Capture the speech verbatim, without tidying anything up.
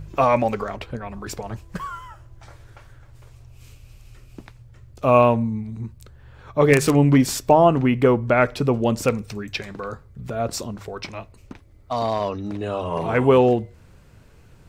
Uh, I'm on the ground. Hang on, I'm respawning. um, okay, so when we spawn, we go back to the one seven three chamber. That's unfortunate. Oh, no. I will